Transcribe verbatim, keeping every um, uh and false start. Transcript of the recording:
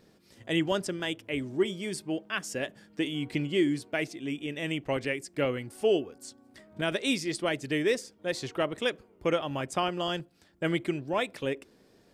And you want to make a reusable asset that you can use basically in any project going forwards. Now, the easiest way to do this, let's just grab a clip, put it on my timeline, then we can right click